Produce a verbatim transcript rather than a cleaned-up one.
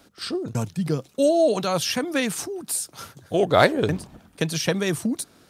Schön. Ja, Digga. Oh, und da ist Shemway Foods. Oh, geil. Kennst, kennst du Shemway Foods?